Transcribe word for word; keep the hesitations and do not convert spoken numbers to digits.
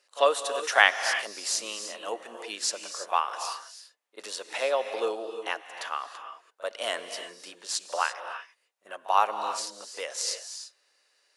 Close to the tracks can be seen an open piece of the crevasse. It is a pale blue at the top, but ends in deepest black, in a bottomless abyss.